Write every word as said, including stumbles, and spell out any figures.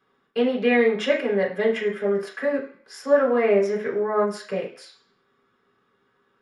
Any daring chicken that ventured from its coop slid away as if it were on skates.